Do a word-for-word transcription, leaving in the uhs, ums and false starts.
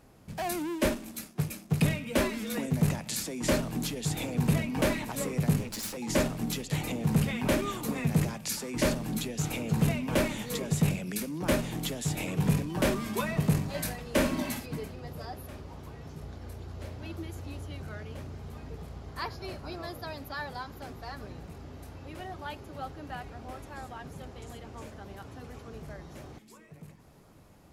When I got to say something, just hand me the mic. I said I need to say something, just hand me the mic. When I got to say something, just hand me the mic. Just hand me the mic. Just hand me the mic. Hey Bernie, we missed you. Did you miss us? We've missed you too, Bernie. Actually, we missed our entire Limestone family. We would like to welcome back our whole entire Limestone family to homecoming October twenty-first.